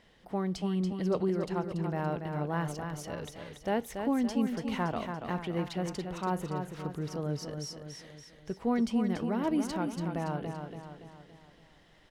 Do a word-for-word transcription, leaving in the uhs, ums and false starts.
Quarantine, quarantine is what we were talking, talking about, about in our last episode. episode. That's, That's quarantine, quarantine for cattle, cattle after they've after tested, tested positive, positive for brucellosis. brucellosis. The quarantine, the quarantine that Robbie's talking, talking about, about